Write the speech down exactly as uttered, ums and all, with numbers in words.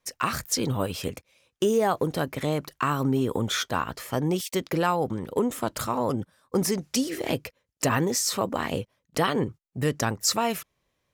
achtzehn heuchelt. Er untergräbt Armee und Staat, vernichtet Glauben und Vertrauen. Und sind die weg, dann ist's vorbei. Dann wird dank Zweifel